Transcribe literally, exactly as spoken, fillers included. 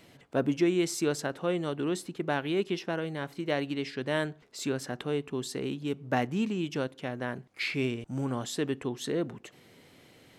و به جای سیاست‌های نادرستی که بقیه کشورهای نفتی درگیرش شدن، سیاست‌های توسعه‌ای بدیلی ایجاد کردن که مناسب توسعه بود.